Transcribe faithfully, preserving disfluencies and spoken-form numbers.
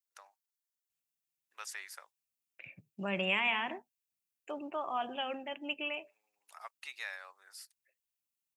सकता हूँ, बस यही सब। बढ़िया यार, तुम तो ऑलराउंडर निकले। आपकी क्या है हॉबीज?